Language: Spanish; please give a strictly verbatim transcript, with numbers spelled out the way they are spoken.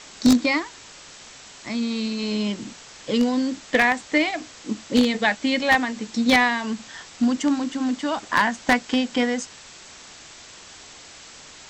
mantequilla eh, en un traste y batir la mantequilla mucho, mucho, mucho hasta que quede